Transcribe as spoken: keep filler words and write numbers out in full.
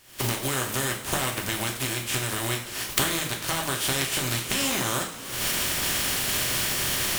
We're very proud to be with you each and every week, bringing to conversation the humor